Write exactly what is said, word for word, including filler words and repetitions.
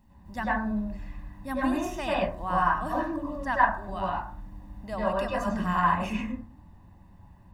ยังยังไม่เสร็จว่ะเอ้ยคุณครูจับกูอ่ะเดี๋ยวไว้เก็บไว้สุดท้าย